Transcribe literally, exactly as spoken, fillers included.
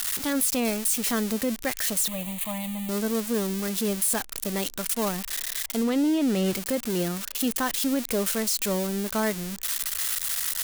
Downstairs he found a good breakfast waiting for him in the little room where he had slept the night before, and when he had made a good meal, he thought he would go for a stroll in the garden.